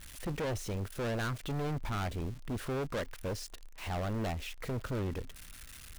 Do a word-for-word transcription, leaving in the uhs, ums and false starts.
For dressing for an afternoon party before breakfast, Helen Nash concluded.